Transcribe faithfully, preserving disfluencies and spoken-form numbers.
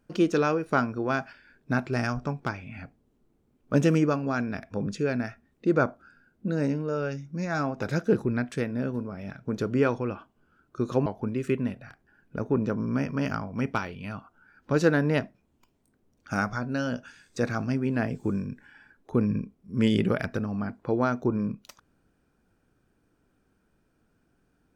เมื่อกี้จะเล่าให้ฟังคือว่านัดแล้วต้องไปครับมันจะมีบางวันน่ะผมเชื่อนะที่แบบเหนื่อยจังเลยไม่เอาแต่ถ้าเกิดคุณนัดเทรนเนอร์คุณไว้อ่ะคุณจะเบี้ยวเขาหรอคือเขาบอกคุณที่ฟิตเนสอ่ะแล้วคุณจะไม่ไม่เอาไม่ไปอย่างเงี้ยเพราะฉะนั้นเนี่ยหาพาร์ทเนอร์จะทำให้วินัยคุณคุณมีโดยอัตโนมัติเพราะว่าคุณ